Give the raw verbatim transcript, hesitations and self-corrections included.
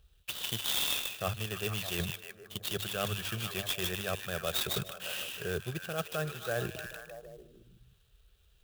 hiç tahmin edemeyeceğim, hiç yapacağımı düşünmeyeceğim şeyleri yapmaya başladım. Ee, bu bir taraftan güzel,